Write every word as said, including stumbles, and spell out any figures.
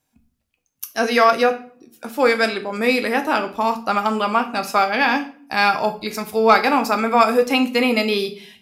alltså jag, jag får ju väldigt bra möjlighet här att prata med andra marknadsförare. Eh, och liksom fråga dem så här, men vad, hur tänkte ni när ni